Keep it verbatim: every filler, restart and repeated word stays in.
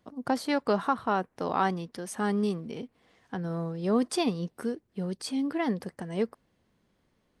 昔よく母と兄とさんにんで、あの、幼稚園行く幼稚園ぐらいの時かなよく